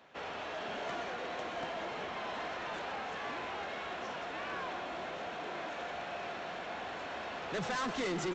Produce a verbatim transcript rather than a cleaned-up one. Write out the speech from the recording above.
The Falcons